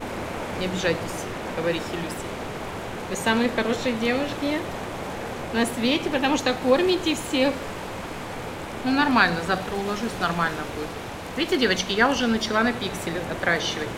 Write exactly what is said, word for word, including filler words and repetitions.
Не обижайтесь, говорите Люси. Вы самые хорошие девушки на свете, потому что кормите всех. Ну, нормально, завтра уложусь, нормально будет. Видите, девочки, я уже начала на пикселе отращивать.